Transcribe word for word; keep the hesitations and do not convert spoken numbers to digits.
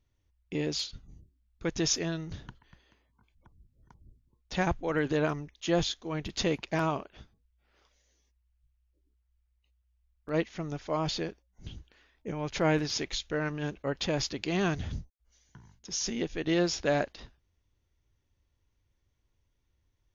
is put this in tap order that I'm just going to take out right from the faucet. And we'll try this experiment or test again to see if it is that